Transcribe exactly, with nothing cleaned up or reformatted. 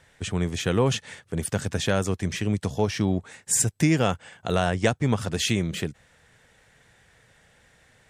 ב-שמונים ושלוש, ונפתח את השעה הזאת עם שיר מתוכו שהוא סטירה על היאפים החדשים של